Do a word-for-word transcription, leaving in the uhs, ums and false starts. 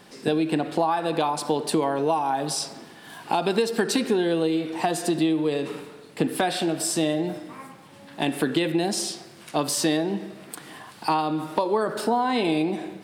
that we can apply the gospel to our lives. Uh, but this particularly has to do with confession of sin and forgiveness of sin. Um, but we're applying